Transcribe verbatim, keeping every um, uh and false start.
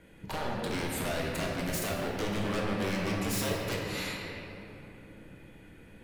Incontri fra i capi di Stato e di governo del ventisette